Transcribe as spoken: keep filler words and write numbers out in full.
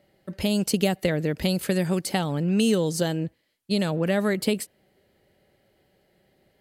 paying to get there. They're paying for their hotel and meals and, you know, whatever it takes